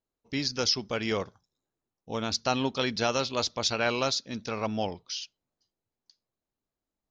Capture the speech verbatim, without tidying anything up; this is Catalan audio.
pis de superior, on estan localitzades les passarel·les entre remolcs.